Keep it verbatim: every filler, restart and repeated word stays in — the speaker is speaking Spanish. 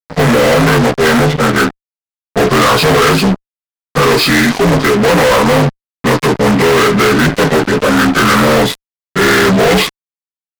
como hombre no podemos tener que opinar sobre eso, pero sí como que bueno darnos nuestro punto de, de vista porque también tenemos eh, voz